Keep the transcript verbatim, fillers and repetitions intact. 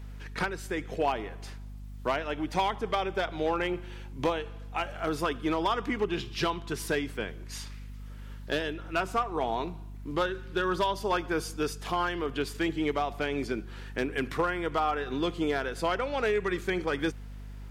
kind of stay quiet, right? Like we talked about it that morning, but I, I was like, you know, a lot of people just jump to say things. And that's not wrong. But there was also like this this time of just thinking about things and, and, and praying about it and looking at it. So I don't want anybody to think like this